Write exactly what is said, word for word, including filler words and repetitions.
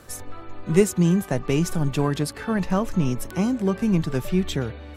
This means that based on George's current health needs and looking into the future,